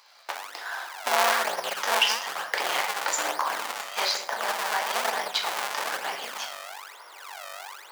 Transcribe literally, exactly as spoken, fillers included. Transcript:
Ладно, мне тоже с тобой приятно познакомиться. Я же с тобой говорила, о чем буду говорить.